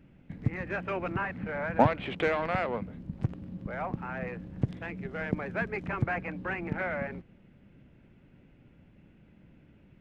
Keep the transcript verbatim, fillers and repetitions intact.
Here just overnight, sir. Why don't you stay all night with me? Well, I thank you very much. Let me come back and bring her and...